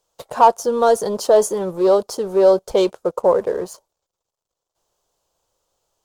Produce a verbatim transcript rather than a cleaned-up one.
Katsuma's interest in reel-to-reel tape recorders.